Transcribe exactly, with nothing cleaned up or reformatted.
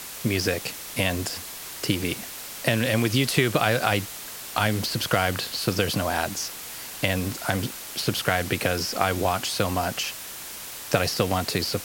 music and T V. And and with YouTube, I, I, I'm subscribed so there's no ads. And I'm subscribed because I watch so much that I still want to support